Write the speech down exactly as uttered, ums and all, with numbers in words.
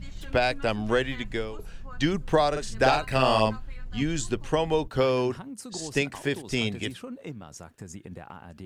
packed. I'm ready to go. dude products dot com. Use the promo code stink fifteen. Get